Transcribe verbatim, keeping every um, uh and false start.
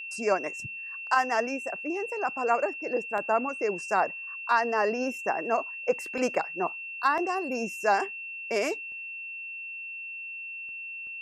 acciones. Analiza. Fíjense las palabras que les tratamos de usar. Analiza, no explica, no. Analiza, ¿eh?